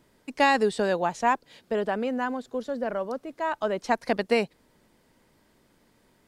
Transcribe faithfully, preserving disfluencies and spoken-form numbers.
de uso de WhatsApp, pero también damos cursos de robótica o de ChatGPT.